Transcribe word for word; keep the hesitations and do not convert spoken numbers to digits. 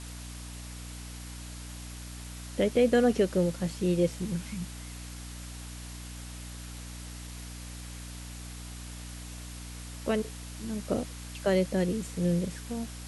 だいたいどの曲も歌詞いいですもんね。他になんか聞かれたりするんですか？